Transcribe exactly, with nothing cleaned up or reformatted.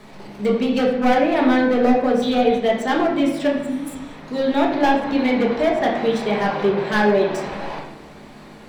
The biggest worry among the locals here is that some of these transits will not last given the pace at which they have been hurried.